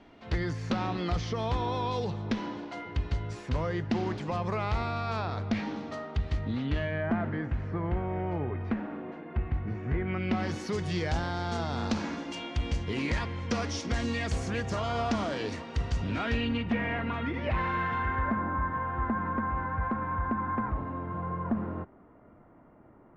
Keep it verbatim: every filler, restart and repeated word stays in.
Ты сам нашел свой путь во враг, не обессудь, земной судья. Я точно не святой, но и не демон я.